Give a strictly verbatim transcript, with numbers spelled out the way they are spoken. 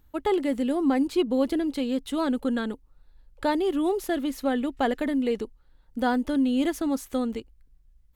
Hotel గదిలో మంచి భోజనం చెయ్యొచ్చు అనుకున్నాను, కానీ రూమ్ సర్వీస్ వాళ్ళు పలకడం లేదు, దాంతో నీరసం వస్తోంది.